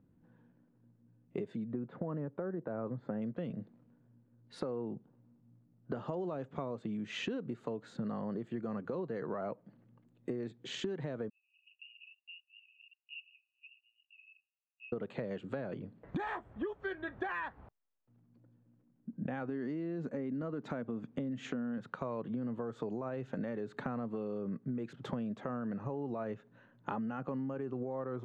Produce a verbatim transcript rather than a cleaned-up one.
If you do twenty or thirty thousand, same thing. So the whole life policy you should be focusing on, if you're going to go that route, is should have a the cash value. Death, you finna die. Now there is another type of insurance called universal life, and that is kind of a mix between term and whole life. I'm not going to muddy the waters